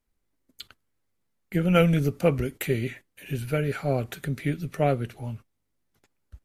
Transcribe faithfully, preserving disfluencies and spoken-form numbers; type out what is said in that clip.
Given only the public key, it is very hard to compute the private one.